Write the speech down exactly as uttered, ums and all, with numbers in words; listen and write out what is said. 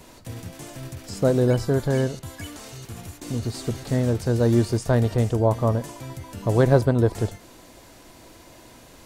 Slightly lesser tire. Need to strip the cane. It says I use this tiny cane to walk on it. My weight has been lifted.